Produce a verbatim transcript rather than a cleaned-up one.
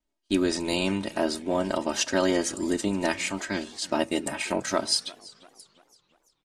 He was named as one of Australia's living national treasures by the National Trust.